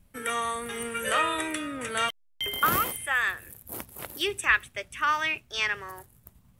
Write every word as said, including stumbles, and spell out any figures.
Long, long, long. Awesome! You tapped the taller animal.